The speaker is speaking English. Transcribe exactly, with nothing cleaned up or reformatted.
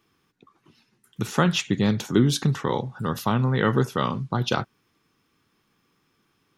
The French began to lose control and were finally overthrown by Jack.